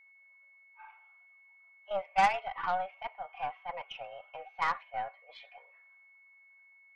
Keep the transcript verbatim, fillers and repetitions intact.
He is buried at Holy Sepulchre Cemetery in Southfield, Michigan.